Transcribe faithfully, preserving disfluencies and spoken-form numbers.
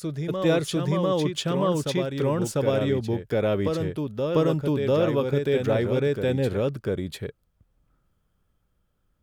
અત્યાર સુધીમાં ઓછામાં ઓછી ત્રણ સવારીઓ બુક કરાવી છે, પરંતુ દર વખતે ડ્રાઈવરે તેને રદ કરી છે.